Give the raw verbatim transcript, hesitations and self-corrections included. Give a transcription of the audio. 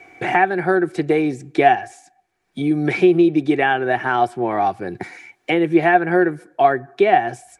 haven't heard of today's guest, you may need to get out of the house more often. And if you haven't heard of our guests,